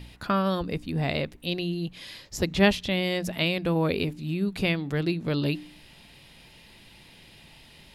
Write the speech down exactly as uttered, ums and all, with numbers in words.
Come if you have any suggestions and or if you can really relate